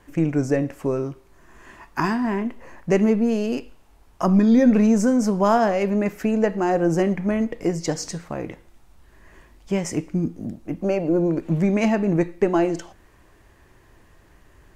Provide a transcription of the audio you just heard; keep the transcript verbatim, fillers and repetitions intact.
feel resentful, and there may be a million reasons why we may feel that my resentment is justified. Yes, it, it may, we may have been victimized.